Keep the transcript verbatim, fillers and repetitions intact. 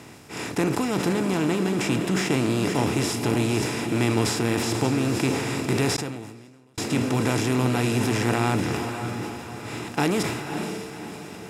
Ten Kojot neměl nejmenší tušení o historii mimo své vzpomínky, kde se mu v minulosti podařilo najít žrádlo. Ani